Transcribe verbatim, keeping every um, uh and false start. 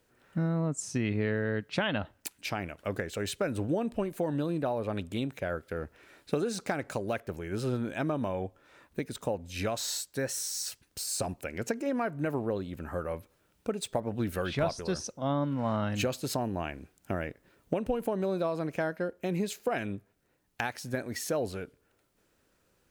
Uh, let's see here. China. China. Okay, so he spends one point four million dollars on a game character. So this is kind of collectively. This is an M M O. I think it's called Justice something. It's a game I've never really even heard of, but it's probably very Justice popular. Justice Online. Justice Online. All right. one point four million dollars on a character, and his friend accidentally sells it